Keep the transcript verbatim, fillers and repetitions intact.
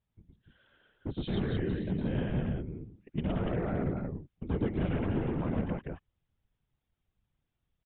series, and then, you know, I, I, I, they kind of